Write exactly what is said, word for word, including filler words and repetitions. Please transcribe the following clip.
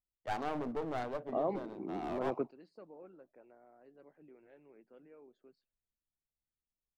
يعني انا من ضمن اهدافي اه جدا ان م- ما انا اروح. كنت لسه بقول لك انا عايز اروح اليونان وايطاليا وسويسرا.